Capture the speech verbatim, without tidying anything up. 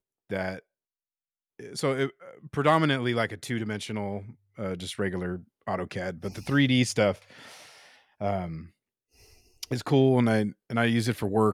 that so it, predominantly like a two-dimensional, uh, just regular AutoCAD, but the three D stuff um, is cool, and I and I use it for work